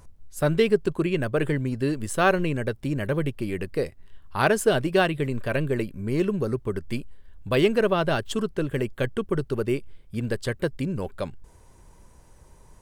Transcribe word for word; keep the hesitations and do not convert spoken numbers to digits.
சந்தேகத்துக்குரிய நபர்கள் மீது விசாரணை நடத்தி நடவடிக்கை எடுக்க அரசு அதிகாரிகளின் கரங்களை மேலும் வலுப்படுத்தி, பயங்கரவாத அச்சுறுத்தல்களைக் கட்டுப்படுத்துவதே இந்தச் சட்டத்தின் நோக்கம்.